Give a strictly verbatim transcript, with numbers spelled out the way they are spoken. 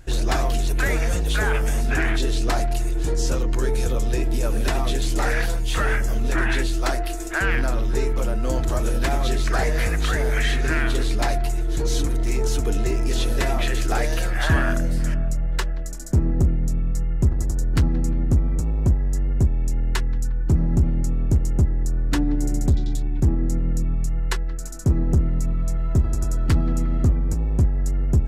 Just like it, put him in the club, man, just like it. Sell a brick, hit a lick, yeah, nigga, just like it. I'm living just like it. I'm not a lick, but I know I'm probably living just like it. She living just like it. Super thick, super lit, yeah, she living just like it.